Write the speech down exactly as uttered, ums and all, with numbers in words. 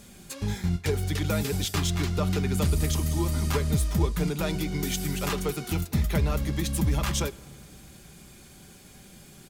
Heftige Line, hätte ich nicht gedacht, deine gesamte Textstruktur Wackness pur, keine Line gegen mich, die mich ansatzweise trifft. Keiner hat Gewicht, so wie Happy Scheibe.